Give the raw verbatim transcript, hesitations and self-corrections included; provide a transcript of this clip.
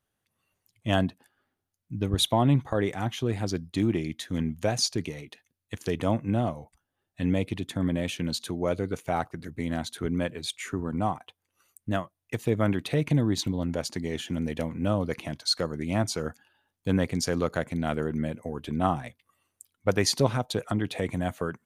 And the responding party actually has a duty to investigate if they don't know and make a determination as to whether the fact that they're being asked to admit is true or not. Now, if they've undertaken a reasonable investigation and they don't know, they can't discover the answer, then they can say, look, I can neither admit or deny. But they still have to undertake an effort